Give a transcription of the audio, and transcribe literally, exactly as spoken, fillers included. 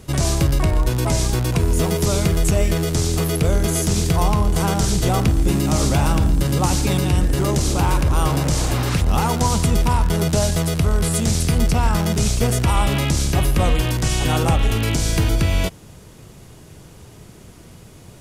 Some folk take a first seat on and jumping around like an anthro clown. I want to have the best first seat in town because I'm a furry and I love it.